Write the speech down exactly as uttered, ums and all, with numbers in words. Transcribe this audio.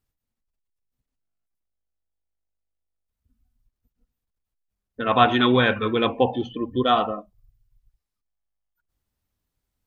Per la pagina web, quella un po' più strutturata.